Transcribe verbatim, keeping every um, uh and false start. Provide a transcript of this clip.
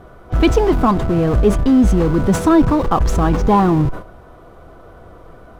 Fitting the front wheel is easier with the cycle upside down.